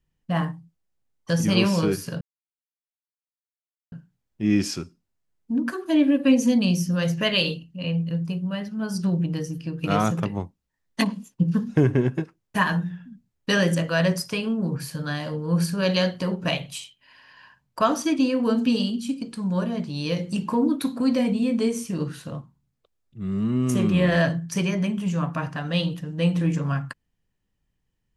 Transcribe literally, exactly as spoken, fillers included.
Tá. Então E seria um você? urso. Isso. Nunca parei pra pensar nisso, mas peraí. é, Eu tenho mais umas dúvidas aqui que eu queria Ah, tá saber. bom. Tá. Beleza, agora tu tem um urso, né? O urso, ele é o teu pet. Qual seria o ambiente que tu moraria e como tu cuidaria desse urso? Hum. Seria, seria dentro de um apartamento, dentro de uma